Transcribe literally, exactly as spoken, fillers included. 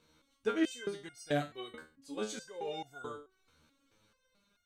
Dev Issue is a good stat book, so let's just go over